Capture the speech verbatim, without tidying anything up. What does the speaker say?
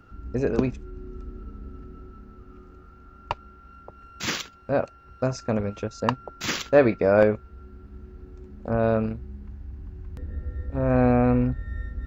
Is it that we've... Oh, that's kind of interesting. There we go. Um... Um...